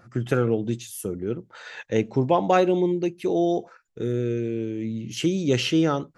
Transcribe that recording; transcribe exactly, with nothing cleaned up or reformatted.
Kültürel olduğu için söylüyorum. E, Kurban Bayramı'ndaki o e, şeyi yaşayan